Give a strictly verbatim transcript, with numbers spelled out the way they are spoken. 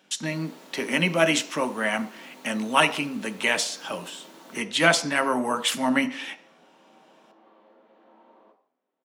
listening to anybody's program and liking the guest hosts. It just never works for me.